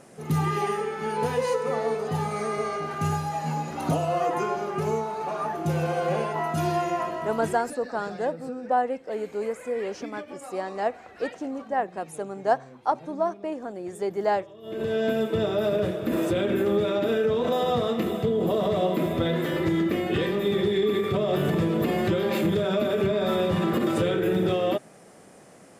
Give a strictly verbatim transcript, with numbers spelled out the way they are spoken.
Ramazan Sokağı'nda bu mübarek ayı doyasıya yaşamak isteyenler etkinlikler kapsamında Abdullah Bey Han'ı izlediler. Server olan Muhammed, yeni kat göklere serda.